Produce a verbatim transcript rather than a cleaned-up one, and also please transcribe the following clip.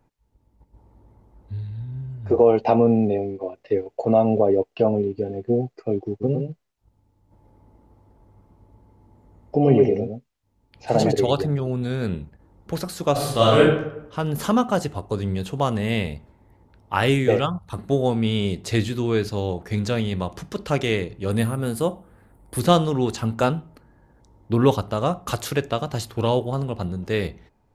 음, 그걸 담은 내용인 것 같아요. 고난과 역경을 이겨내고 결국은 꿈을 이루는 사실 저 사람들의 같은 이야기. 경우는 폭삭수가 수다를 한 삼 화까지 봤거든요, 초반에. 네, 아이유랑 박보검이 제주도에서 굉장히 막 풋풋하게 연애하면서 부산으로 잠깐 놀러 갔다가 가출했다가 다시 돌아오고 하는 걸 봤는데